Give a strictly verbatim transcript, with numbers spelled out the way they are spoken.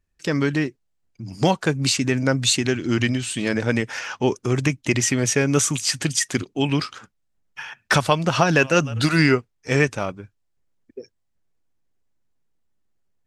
böyle muhakkak bir şeylerinden bir şeyler öğreniyorsun. Yani hani o ördek derisi mesela nasıl çıtır çıtır olur kafamda hala da duruyor. Evet abi.